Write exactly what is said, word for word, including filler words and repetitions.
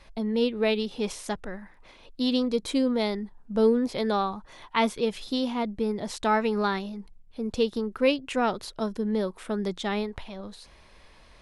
and made ready his supper, eating the two men, bones and all, as if he had been a starving lion, and taking great draughts of the milk from the giant pails.